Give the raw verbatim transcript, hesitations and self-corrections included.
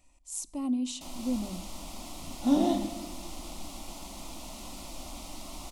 Spanish women.